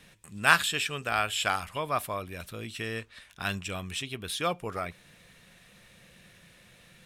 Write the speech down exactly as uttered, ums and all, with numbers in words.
نقششون در شهرها و فعالیت‌هایی که انجام میشه که بسیار پررنگ